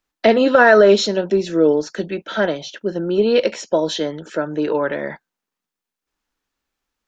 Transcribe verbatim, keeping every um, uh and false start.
Any violation of these rules could be punished with immediate expulsion from the Order.